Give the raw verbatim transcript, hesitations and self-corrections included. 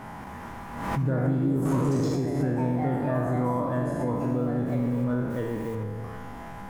The video footage is presented as raw as possible with minimal editing.